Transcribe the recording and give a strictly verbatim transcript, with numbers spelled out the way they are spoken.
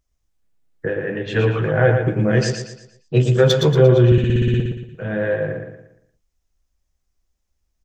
é, energia nuclear e tudo mais, um dos grandes problemas hoje é,